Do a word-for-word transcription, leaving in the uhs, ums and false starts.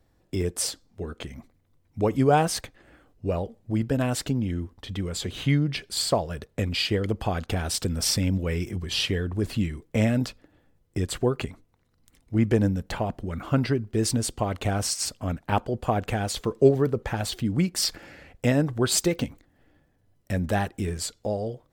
It's working. What, you ask? Well, we've been asking you to do us a huge solid and share the podcast in the same way it was shared with you, and it's working. We've been in the top one hundred business podcasts on Apple Podcasts for over the past few weeks, and we're sticking. And that is all